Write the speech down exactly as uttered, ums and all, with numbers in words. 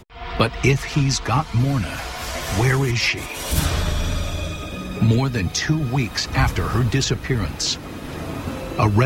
But if he's got Morna, where is she? More than two weeks after her disappearance, a